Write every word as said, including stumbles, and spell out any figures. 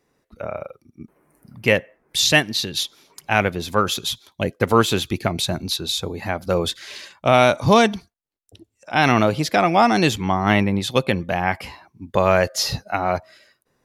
uh, get sentences out of his verses. Like the verses become sentences, so we have those. Uh, Hood, I don't know. He's got a lot on his mind, and he's looking back, but uh,